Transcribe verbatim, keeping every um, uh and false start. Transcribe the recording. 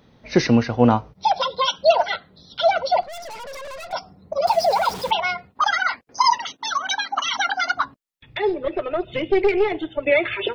是什么时候呢？就前几天一月五号，哎呀，不是，你喜欢跟他们那个，你们这不是永远是机会吗？我来了，哎，你们怎么能随随便便就从别人卡上